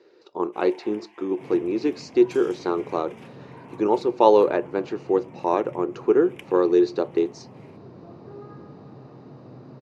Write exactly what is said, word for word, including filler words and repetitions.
on iTunes, Google Play Music, Stitcher, or SoundCloud. You can also follow at Venture Forth Pod on Twitter for our latest updates.